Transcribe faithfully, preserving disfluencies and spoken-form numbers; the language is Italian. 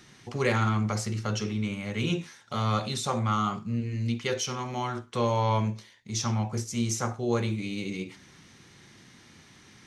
Oppure a base di fagioli neri. Uhm, insomma, mhmm, mi piacciono molto, diciamo, questi sapori